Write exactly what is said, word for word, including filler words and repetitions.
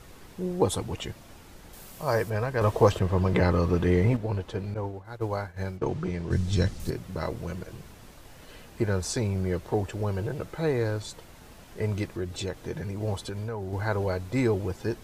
What's up with you? Alright, man, I got a question from a guy the other day, and he wanted to know, how do I handle being rejected by women? He done seen me approach women in the past and get rejected, and he wants to know, how do I deal with it